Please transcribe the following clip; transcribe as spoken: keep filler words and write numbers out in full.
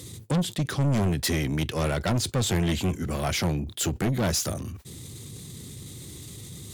und die Community mit eurer ganz persönlichen Überraschung zu begeistern.